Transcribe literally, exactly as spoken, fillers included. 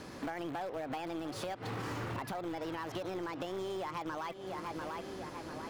burning boat. We're abandoning ship. I told him that, you know, I was getting into my dinghy. I had my life. I had my life. I had my life.